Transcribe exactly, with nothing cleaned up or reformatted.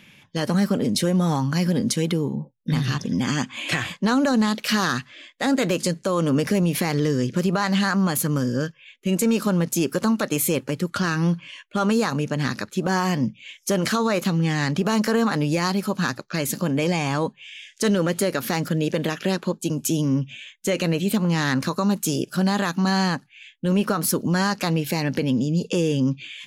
แล้วต้องให้คนอื่นช่วยมองให้คนอื่นช่วยดูนะคะเป็นหน้าน้องโดนัทค่ะตั้งแต่เด็กจนโตหนูไม่เคยมีแฟนเลยเพราะที่บ้านห้ามมาเสมอถึงจะมีคนมาจีบก็ต้องปฏิเสธไปทุกครั้งเพราะไม่อยากมีปัญหากับที่บ้านจนเข้าวัยทำงานที่บ้านก็เริ่มอนุญาตให้คบหากับใครสักคนได้แล้วจนหนูมาเจอกับแฟนคนนี้เป็นรักแรกพบจริงๆเจอกันในที่ทำงานเขาก็มาจีบเขาน่ารักมากหนูมีความสุขมากการมีแฟนมันเป็นอย่างนี้นี่เอง